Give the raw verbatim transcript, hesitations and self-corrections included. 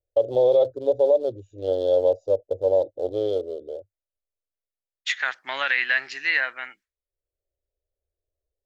Çıkartmalar hakkında falan ne düşünüyorsun ya? WhatsApp'ta falan oluyor ya böyle. Çıkartmalar eğlenceli ya, ben